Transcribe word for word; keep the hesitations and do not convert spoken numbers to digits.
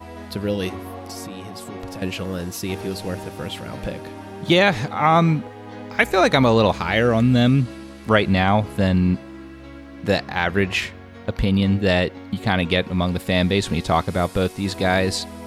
to really see his full potential and see if he was worth the first round pick. Yeah, um, I feel like I'm a little higher on them right now than the average opinion that you kind of get among the fan base when you talk about both these guys.